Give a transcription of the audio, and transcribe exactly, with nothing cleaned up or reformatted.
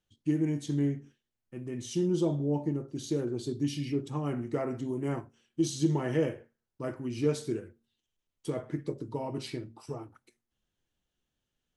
giving it to me. And then as soon as I'm walking up the stairs, I said, this is your time. You got to do it now. This is in my head, like it was yesterday. So I picked up the garbage can, crack.